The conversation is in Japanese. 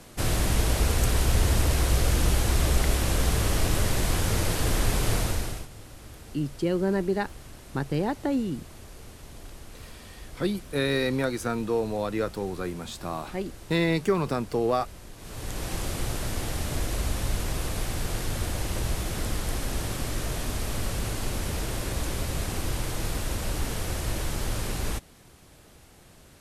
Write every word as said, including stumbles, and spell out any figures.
いっちゃうがなびらまたやったい。はい、えー、宮城さんどうもありがとうございました。はい、えー、今日の担当は